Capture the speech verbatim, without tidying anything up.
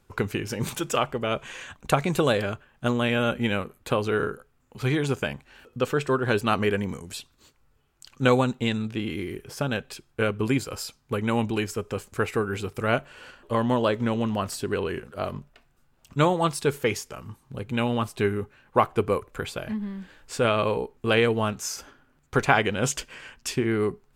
confusing to talk about. Talking to Leia, and Leia, you know, tells her, so here's the thing. The First Order has not made any moves. No one in the Senate uh, believes us. Like, no one believes that the First Order is a threat, or more like no one wants to really, um, no one wants to face them. Like, no one wants to rock the boat, per se. Mm-hmm. So Leia wants Protagonist to